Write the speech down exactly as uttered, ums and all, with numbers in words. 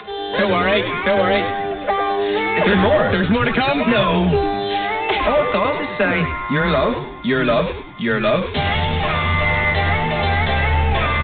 Don't worry, don't worry. Is there more? There's more to come? No. All I thought was say, your love, your love, your love.